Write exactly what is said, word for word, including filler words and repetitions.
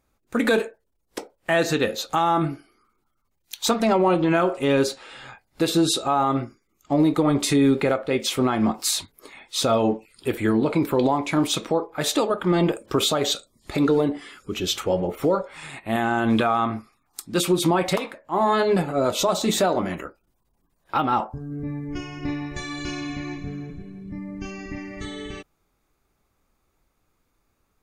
pretty good as it is. Um, something I wanted to note is this is um, only going to get updates for nine months. So if you're looking for long-term support, I still recommend Precise Pangolin, which is twelve oh four. And um, this was my take on uh, Saucy Salamander. I'm out.